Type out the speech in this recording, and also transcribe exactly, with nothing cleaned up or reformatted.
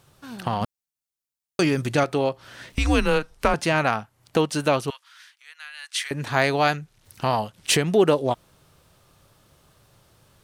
好、哦，会员比较多，因为呢，大家啦都知道说，原来呢全台湾哦全部的网